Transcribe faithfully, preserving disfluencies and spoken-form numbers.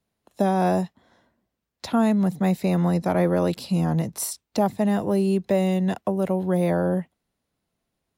the time with my family that I really can. It's definitely been a little rare.